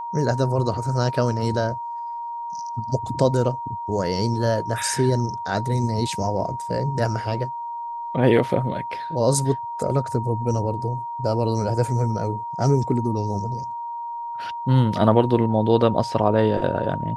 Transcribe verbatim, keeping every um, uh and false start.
من الأهداف برضه حطيت إن أنا أكون عيلة مقتدرة، وعيلة نفسيا قادرين نعيش مع بعض، فاهم؟ دي أهم حاجة. ايوه فاهمك. وأظبط علاقتي بربنا برضه، ده برضه من الأهداف المهمة أوي، أهم من كل دول عموما يعني. امم انا برضو الموضوع ده مأثر عليا يعني.